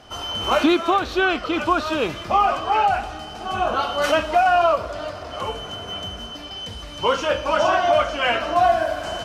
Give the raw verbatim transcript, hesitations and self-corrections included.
Keep pushing, keep pushing. Push, push. Let's go. Nope. Push it, push it, push it.